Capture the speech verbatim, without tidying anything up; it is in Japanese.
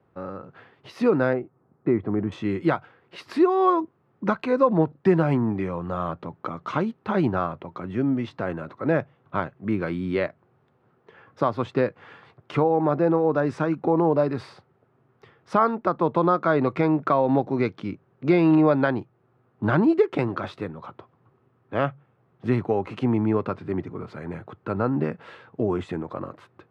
必要ないっていう人もいるし、いや必要だけど持ってないんだよなとか、買いたいなとか、準備したいなとかね。はい、B がいいえ。さあそして今日までのお題、最高のお題です。サンタとトナカイの喧嘩を目撃、原因は何何で喧嘩してんのかとね。ぜひこう聞き耳を立ててみてくださいね。くったなんで応援してんのかなっつって。